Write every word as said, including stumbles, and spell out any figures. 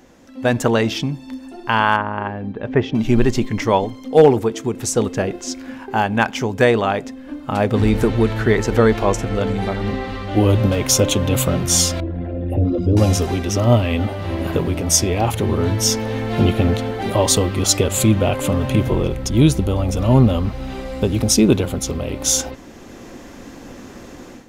ventilation and efficient humidity control, all of which would facilitate uh, natural daylight, I believe that wood creates a very positive learning environment. Wood makes such a difference in the buildings that we design that we can see afterwards, and you can also just get feedback from the people that use the buildings and own them, that you can see the difference it makes.